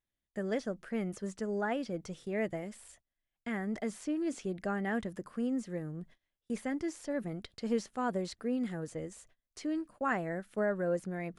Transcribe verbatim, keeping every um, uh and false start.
The little prince was delighted to hear this, and as soon as he had gone out of the queen's room, he sent a servant to his father's greenhouses to inquire for a rosemary